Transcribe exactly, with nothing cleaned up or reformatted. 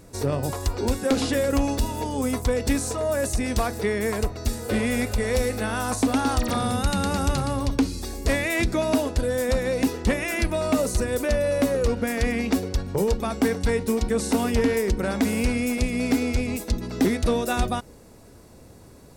O teu cheiro enfeitiçou esse vaqueiro. Fiquei na sua mão. Encontrei em você, meu bem, o par perfeito que eu sonhei pra mim. E toda